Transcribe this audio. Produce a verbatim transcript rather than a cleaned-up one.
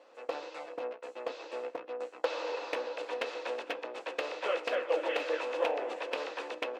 The techno wave is blown.